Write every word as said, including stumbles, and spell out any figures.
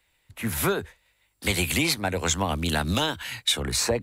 Tu veux. Mais l'Église, malheureusement, a mis la main sur le sexe